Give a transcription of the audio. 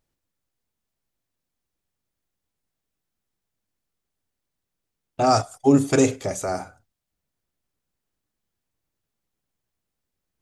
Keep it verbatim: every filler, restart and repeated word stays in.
Ah, full fresca esa.